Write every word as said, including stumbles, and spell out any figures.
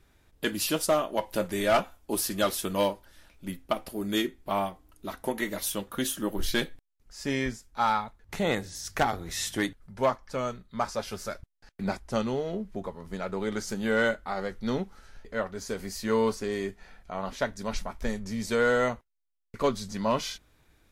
Émission ça, Waptadea, au signal sonore, li patronné par la congrégation Christ le Rocher. C'est à quinze Carey Street, Brockton, Massachusetts. N'attendons pour qu'on vienne adorer le Seigneur avec nous. Heure de service, c'est chaque dimanche matin, dix heures. École du dimanche.